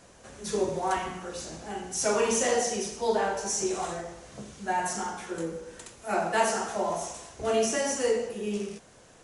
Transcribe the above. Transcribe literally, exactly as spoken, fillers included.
to a blind person. And so when he says he's pulled out to see art, that's not true. Uh, that's not false. When he says that he